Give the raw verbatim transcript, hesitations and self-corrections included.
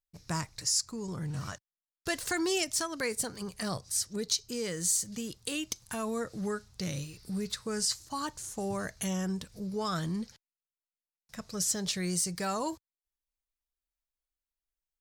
back to school or not. But for me, it celebrates something else, which is the eight-hour workday, which was fought for and won a couple of centuries ago.